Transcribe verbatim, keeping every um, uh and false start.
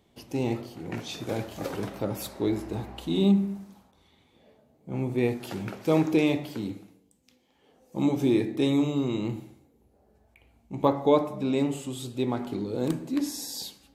que tem aqui? Vamos tirar aqui para cá as coisas daqui. Vamos ver aqui. Então tem aqui. Vamos ver. Tem um, um pacote de lenços demaquilantes.